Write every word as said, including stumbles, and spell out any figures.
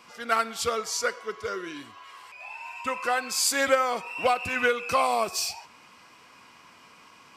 Financial Secretary to consider what it will cost